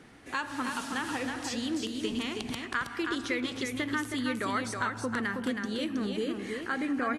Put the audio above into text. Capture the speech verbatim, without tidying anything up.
अब हम अपना हर जीम लिखते हैं। आपके टीचर ने इस तरह से ये डॉट्स आपको बना के दिए होंगे। अब इन डॉट